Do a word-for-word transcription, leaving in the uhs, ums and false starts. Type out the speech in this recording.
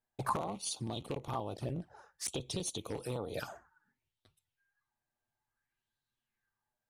Cross Micropolitan Statistical Area.